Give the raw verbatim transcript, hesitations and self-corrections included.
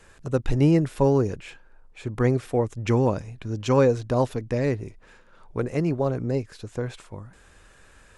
that the Penean foliage should bring forth joy to the joyous Delphic deity when any one it makes to thirst for.